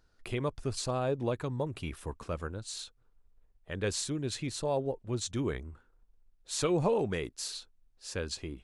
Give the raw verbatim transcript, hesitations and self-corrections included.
came up the side like a monkey for cleverness, and as soon as he saw what was doing, "So ho, mates," says he.